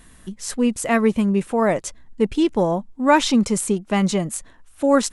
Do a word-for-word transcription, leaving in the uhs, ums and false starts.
sweeps everything before it. The people, rushing to seek vengeance, forced